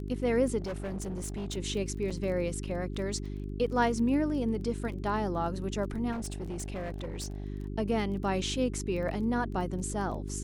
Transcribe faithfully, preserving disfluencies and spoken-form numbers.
If there is a difference in the speech of Shakespeare's various characters, it lies merely in the different dialogues which are pronounced for these characters, again by Shakespeare and not by themselves.